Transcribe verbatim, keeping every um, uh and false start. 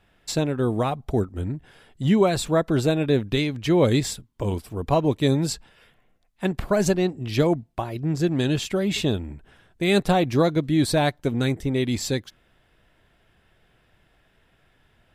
Senator Rob Portman, U S Representative Dave Joyce, both Republicans, and President Joe Biden's administration. The Anti-Drug Abuse Act of nineteen eighty-six